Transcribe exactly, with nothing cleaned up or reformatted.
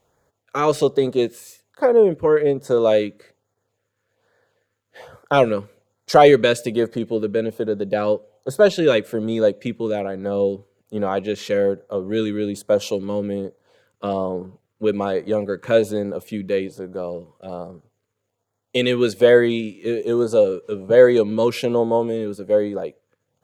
I also think it's kind of important to, like, I don't know, try your best to give people the benefit of the doubt, especially, like, for me, like, people that I know. You know, I just shared a really, really special moment um, with my younger cousin a few days ago. Um, and it was very, it, it was a, a very emotional moment. It was a very, like,